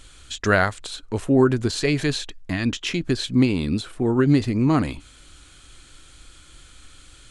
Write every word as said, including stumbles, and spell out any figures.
Drafts afford the safest and cheapest means for remitting money.